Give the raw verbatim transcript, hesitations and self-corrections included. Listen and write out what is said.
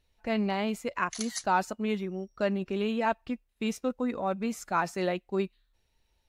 करना है इसे एक्ने स्कार्स अपने रिमूव करने के लिए, या आपके फेस पर कोई और भी स्कार्स है, लाइक कोई